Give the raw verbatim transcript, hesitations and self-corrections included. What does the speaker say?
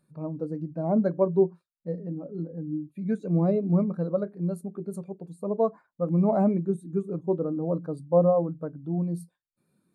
ممتازة جدًا. عندك برضه آآ ال ال ال في جزء مهم مهم خلّي بالك الناس ممكن تنسى تحطه في السلطة، رغم إن هو أهم جزء، جزء الخضرة اللي هو الكزبرة والبقدونس.